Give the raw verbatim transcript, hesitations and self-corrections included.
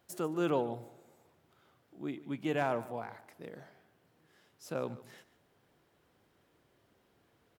just a little, we, we get out of whack there. So